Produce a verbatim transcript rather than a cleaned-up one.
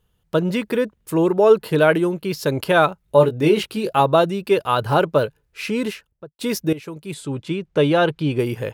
पंजीकृत फ़्लोरबॉल खिलाड़ियों की संख्या और देश की आबादी के आधार पर शीर्ष पच्चीस देशों की सूची तैयार की गई है।